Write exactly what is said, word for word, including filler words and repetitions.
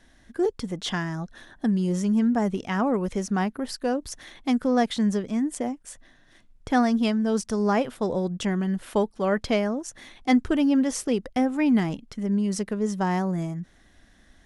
good to the child, amusing him by the hour with his microscopes and collections of insects, telling him those delightful old German folklore tales, and putting him to sleep every night to the music of his violin.